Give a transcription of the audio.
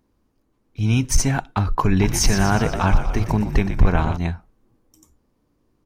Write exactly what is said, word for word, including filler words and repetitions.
Inizia a collezionare arte contemporanea.